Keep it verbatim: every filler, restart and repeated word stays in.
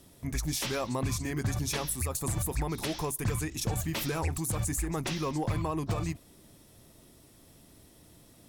dich nicht schwer, Mann, ich nehme dich nicht ernst. Du sagst, versuch's doch mal mit Rohkost, Digga, seh ich aus wie Flair. Und du sagst, ich seh mein Dealer nur einmal und dann lieb.